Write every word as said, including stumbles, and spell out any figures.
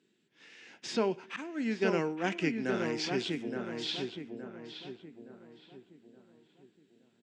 So how are you going to recognize his voice?